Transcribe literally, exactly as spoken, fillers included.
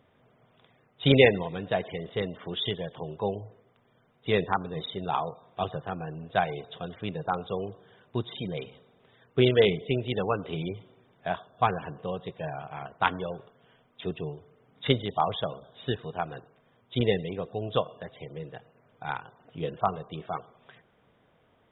纪念我们在前线服侍的同工，纪念他们的辛劳，保守他们在传福音的当中不气馁，不因为经济的问题呃患了很多这个啊担忧，求主亲自保守赐福他们，纪念每一个工作在前面的啊远方的地方。